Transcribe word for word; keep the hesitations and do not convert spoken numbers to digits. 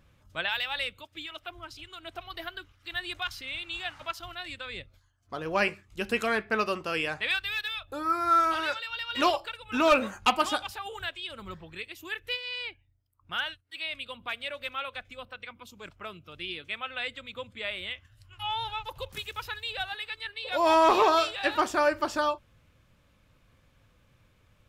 Vale, vale, vale, el Cospi y yo lo estamos haciendo. No estamos dejando que nadie pase, eh, Nigan. No ha pasado nadie todavía. Vale, guay. Yo estoy con el pelotón todavía. Te veo, te veo, te veo. Uh... Vale, vale, vale, vale. No, LOL, ha pasado. No, ha pasado una, tío. No me lo puedo creer. ¡Qué suerte! Madre que mi compañero, qué malo que ha activado esta trampa súper pronto, tío. Qué malo lo ha hecho mi compi ahí, eh. No, vamos, compi, ¿qué pasa al Niga? Dale caña al Niga. Oh, Niga. He pasado, he pasado.